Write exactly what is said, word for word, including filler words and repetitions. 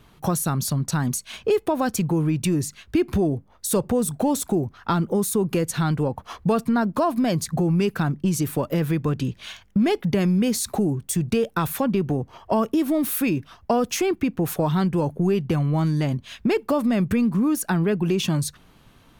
cause am sometimes. If poverty go reduce, people suppose go school and also get handwork, but na government go make am easy for everybody. Make them make school today affordable or even free, or train people for handwork wey dem wan learn. Make government bring rules and regulations